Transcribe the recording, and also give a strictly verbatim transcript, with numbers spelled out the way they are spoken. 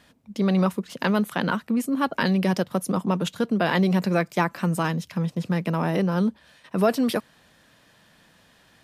die man ihm auch wirklich einwandfrei nachgewiesen hat. Einige hat er trotzdem auch immer bestritten. Bei einigen hat er gesagt, ja, kann sein, ich kann mich nicht mehr genau erinnern. Er wollte nämlich auch